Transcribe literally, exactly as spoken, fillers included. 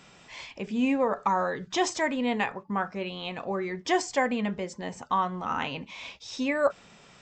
If you are, are just starting in network marketing or you're just starting a business online, here